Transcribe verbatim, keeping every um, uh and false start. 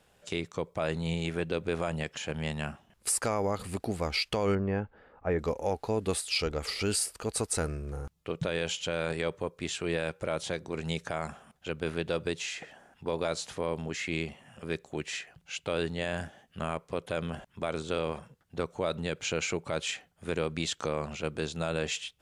kopalni i wydobywania krzemienia. W skałach wykuwa sztolnie, a jego oko dostrzega wszystko, co cenne. Tutaj jeszcze Job opisuje pracę górnika. Żeby wydobyć bogactwo, musi wykuć sztolnię, no a potem bardzo dokładnie przeszukać wyrobisko, żeby znaleźć